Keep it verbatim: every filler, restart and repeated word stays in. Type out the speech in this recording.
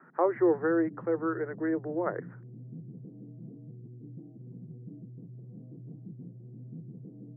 How's your very clever and agreeable wife?